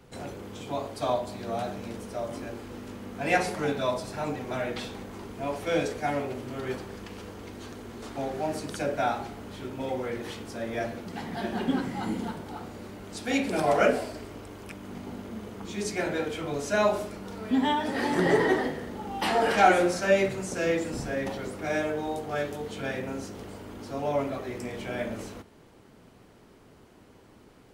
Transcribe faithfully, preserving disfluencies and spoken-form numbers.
Just want to talk to you, like, I need to talk to you. And he asked for her daughter's hand in marriage. Now, at first, Karen was worried. But once he'd said that, she was more worried if she'd say yeah. Speaking of Lauren, she used to get in a bit of trouble herself. Poor Karen saved and saved and saved for a pair of old labelled trainers, so Lauren got these new trainers.